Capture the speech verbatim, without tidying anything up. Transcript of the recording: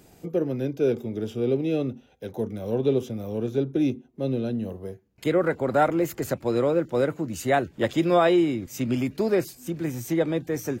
permanente del Congreso de la Unión, el coordinador de los senadores del P R I, Manuel Añorbe. Quiero recordarles que se apoderó del Poder Judicial y aquí no hay similitudes, simple y sencillamente es el